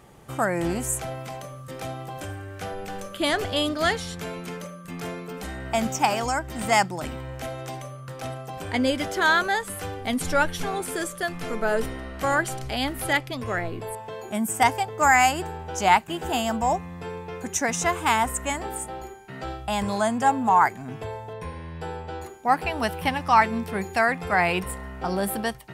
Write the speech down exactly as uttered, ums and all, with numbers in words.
Cruz, Kim English, and Taylor Zebley. Anita Thomas, Instructional Assistant for both first and second grades. In second grade, Jackie Campbell, Patricia Haskins, and Linda Martin. Working with kindergarten through third grades, Elizabeth